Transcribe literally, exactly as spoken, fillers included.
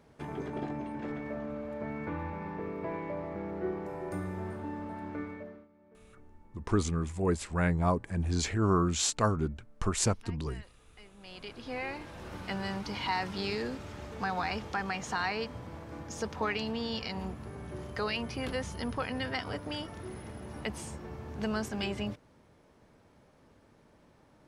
The prisoner's voice rang out, and his hearers started perceptibly. I've made it here, and then to have you, my wife, by my side, supporting me and going to this important event with me, it's the most amazing